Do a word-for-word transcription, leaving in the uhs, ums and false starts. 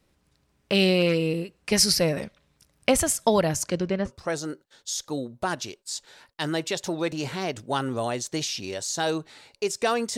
eh, ¿qué sucede? Esas horas que tú tienes present school budgets, and they've just already had one rise this year, so it's going to